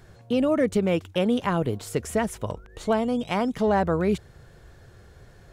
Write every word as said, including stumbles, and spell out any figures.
In order to make any outage successful, planning and collaboration